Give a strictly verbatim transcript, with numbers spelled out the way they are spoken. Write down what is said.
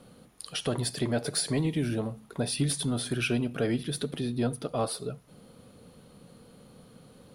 что они стремятся к смене режима, к насильственному свержению правительства президента Асада.